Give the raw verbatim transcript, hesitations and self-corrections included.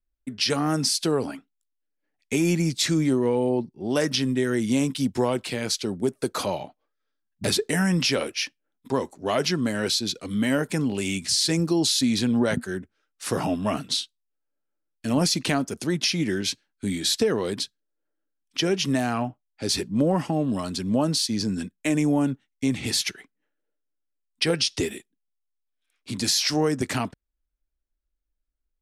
John Sterling, eighty-two-year-old legendary Yankee broadcaster with the call, as Aaron Judge broke Roger Maris's American League single-season record for home runs. And unless you count the three cheaters who use steroids, Judge now has hit more home runs in one season than anyone in history. Judge did it. He destroyed the competition.